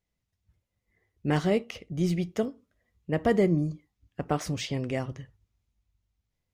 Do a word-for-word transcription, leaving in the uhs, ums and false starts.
Marek, dix-huit ans, n'a pas d'amis, à part son chien de garde.